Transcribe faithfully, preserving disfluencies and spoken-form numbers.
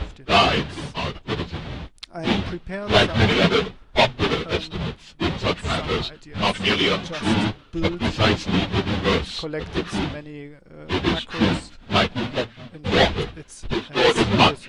I prepare myself um, such matters not merely untrue, but precisely the reverse. Collected many uh, macros. In fact, it's a series